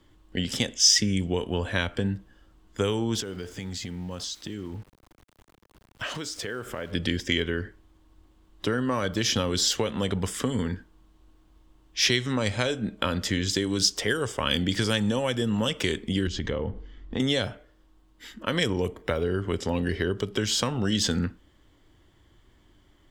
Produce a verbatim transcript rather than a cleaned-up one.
or you can't see what will happen, those are the things you must do. I was terrified to do theater. During my audition, I was sweating like a buffoon. Shaving my head on Tuesday was terrifying because I know I didn't like it years ago. And yeah, I may look better with longer hair, but there's some reason.